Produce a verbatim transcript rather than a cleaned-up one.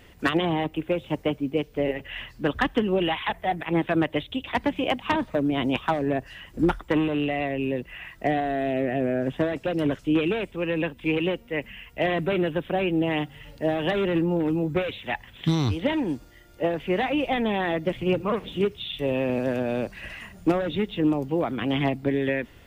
معناها كيفاش التهديدات بالقتل ولا حتى معناها فما تشكيك حتى في ابحاثهم يعني حول مقتل سواء كان الاغتيالات ولا الاغتيالات بين ظفرين غير المباشره. اذا في رايي انا داخليا ما واجهتش ما واجهتش الموضوع معناها بال